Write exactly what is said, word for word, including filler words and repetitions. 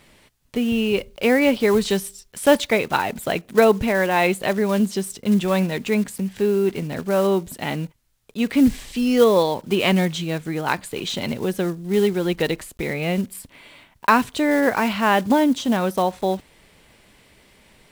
the area here was just such great vibes, like robe paradise. Everyone's just enjoying their drinks and food in their robes, and you can feel the energy of relaxation. It was a really, really good experience. After I had lunch and I was all full,